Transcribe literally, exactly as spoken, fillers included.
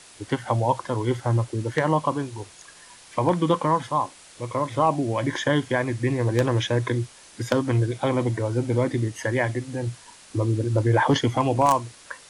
وتفهمه اكتر ويفهمك ويبقى في علاقه بينكم. فبرضه ده قرار صعب، ده قرار صعب. واديك شايف يعني الدنيا مليانه مشاكل بسبب ان اغلب الجوازات دلوقتي بقت سريعه جدا، ما بيلاحوش يفهموا بعض.